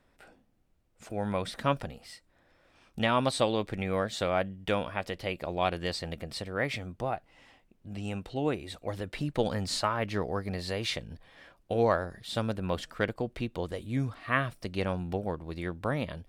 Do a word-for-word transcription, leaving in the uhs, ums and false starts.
for most companies. Now, I'm a solopreneur, so I don't have to take a lot of this into consideration, but the employees or the people inside your organization are some of the most critical people that you have to get on board with your brand